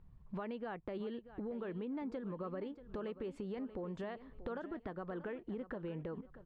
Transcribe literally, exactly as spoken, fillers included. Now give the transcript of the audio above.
வணிக அட்டையில் உங்கள் மின்னஞ்சல் முகவரி, தொலைபேசி எண் போன்ற தொடர்பு தகவல்கள் இருக்க வேண்டும்.